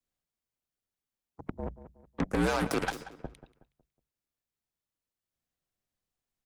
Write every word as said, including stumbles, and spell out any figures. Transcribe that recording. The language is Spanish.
Te veo aventuras.